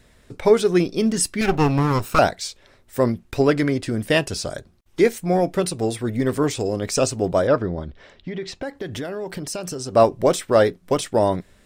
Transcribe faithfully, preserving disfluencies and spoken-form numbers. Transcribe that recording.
supposedly indisputable moral facts, from polygamy to infanticide. If moral principles were universal and accessible by everyone, you'd expect a general consensus about what's right, what's wrong,